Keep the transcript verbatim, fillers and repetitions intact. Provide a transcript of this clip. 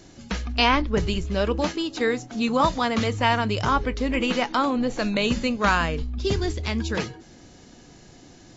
And with these notable features, you won't want to miss out on the opportunity to own this amazing ride. Keyless entry,